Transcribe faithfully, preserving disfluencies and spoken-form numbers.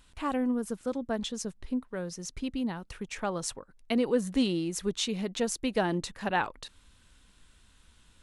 pattern was of little bunches of pink roses peeping out through trellis work, and it was these which she had just begun to cut out.